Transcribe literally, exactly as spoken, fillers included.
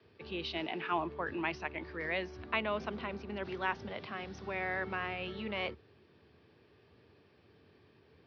and how important my second career is. I know sometimes even there'll be last minute times where my unit